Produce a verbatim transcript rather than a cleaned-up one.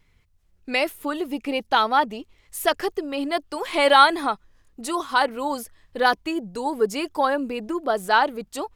ਮੈਂ ਫੁੱਲ ਵਿਕਰੇਤਾਵਾਂ ਦੀ ਸਖ਼ਤ ਮਿਹਨਤ ਤੋਂ ਹੈਰਾਨ ਹਾਂ ਜੋ ਹਰ ਰੋਜ਼ ਰਾਤੀਂ ਦੋ ਵਜੇ ਕੋਯਮਬੇਦੂ ਬਾਜ਼ਾਰ ਵਿੱਚੋਂ